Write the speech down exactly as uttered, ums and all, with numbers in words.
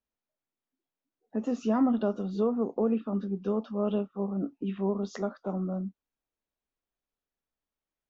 Het is jammer dat er zoveel olifanten gedood worden voor hun ivoren slagtanden.